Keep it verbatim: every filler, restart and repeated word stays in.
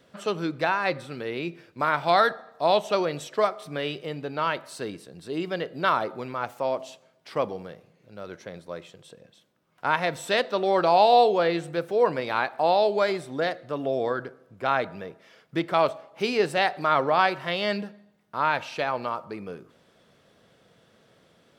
who guides me. My heart also instructs me in the night seasons, even at night when my thoughts trouble me, another translation says. I have set the Lord always before me. I always let the Lord guide me. Because He is at my right hand, I shall not be moved.